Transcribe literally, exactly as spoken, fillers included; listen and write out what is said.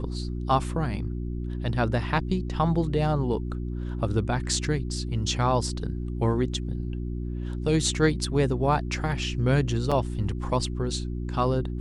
peoples are frame and have the happy tumble-down look of the back streets in Charleston or Richmond, those streets where the white trash merges off into prosperous, coloured,